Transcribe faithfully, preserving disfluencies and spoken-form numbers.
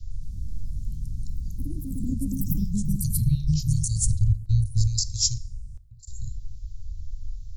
Как ты видишь, мой кайф, который дал из москвича.